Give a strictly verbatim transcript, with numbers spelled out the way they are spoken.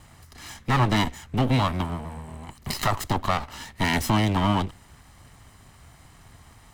なので、僕もあの、企画とか、えー、そういうのを